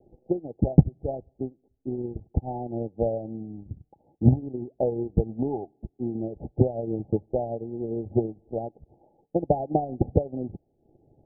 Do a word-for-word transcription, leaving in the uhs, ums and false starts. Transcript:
The thing of classic, I think, is kind of um, really overlooked in Australian society. Is it's like in about nineteen seventies.